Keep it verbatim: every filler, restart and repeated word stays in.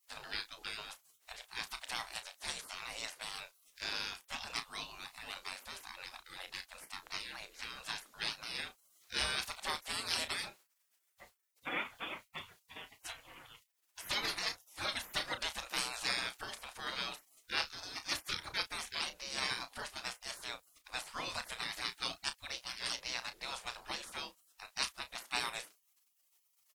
and Randall Lewis, and it passed up down as a face on the eastbound. Uh, still in that role, and when my first time knew that Ernie Dickens stopped by Wade Jones as Red New. Uh, Secretary King, how you doing? So we got covered several different things. Uh, first and foremost, uh, let's talk about this idea, first of this issue, this rule that you guys have called equity, and the idea that deals with racial and ethnic disparities.